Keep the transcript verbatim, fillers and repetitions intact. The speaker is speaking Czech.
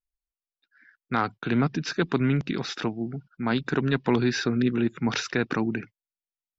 Na klimatické podmínky ostrovů mají kromě polohy silný vliv mořské proudy.